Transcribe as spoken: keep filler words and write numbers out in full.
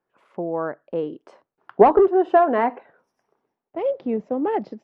four eight. Welcome to the show, Nick. Thank you so much. It's